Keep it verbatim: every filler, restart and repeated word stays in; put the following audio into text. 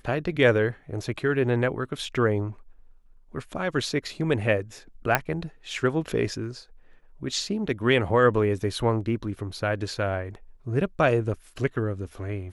tied together and secured in a network of string, were five or six human heads, blackened, shriveled faces, which seemed to grin horribly as they swung deeply from side to side, lit up by the flicker of the flame.